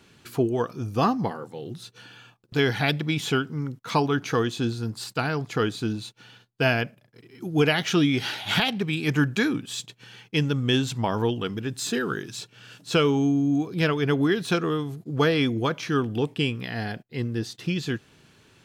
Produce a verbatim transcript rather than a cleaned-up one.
For the Marvels, there had to be certain color choices and style choices that would actually had to be introduced in the Miz Marvel Limited series. So, you know, in a weird sort of way, what you're looking at in this teaser